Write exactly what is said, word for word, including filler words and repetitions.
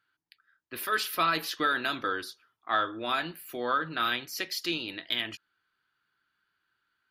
The first five square numbers are one, four, nine, sixteen, and